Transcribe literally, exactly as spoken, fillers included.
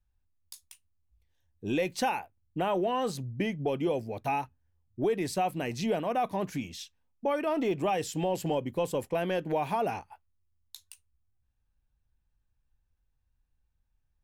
Lake Chad na once big body of water wey dey serve Nigeria and other countries, but e don dey dry small small because of climate wahala.